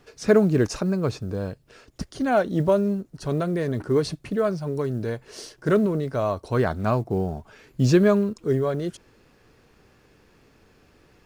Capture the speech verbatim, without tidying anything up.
새로운 길을 찾는 것인데, 특히나 이번 전당대회는 그것이 필요한 선거인데 그런 논의가 거의 안 나오고, 이재명 의원이